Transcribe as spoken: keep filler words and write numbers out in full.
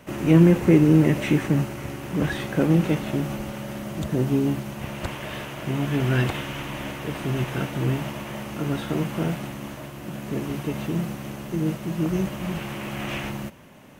E a minha coelhinha, minha Tiffany, gosta de ficar bem quietinha, tadinha. Na verdade, eu fui deitar também. Ela gosta de ficar no quarto, ficar bem quietinha e bem direitinho.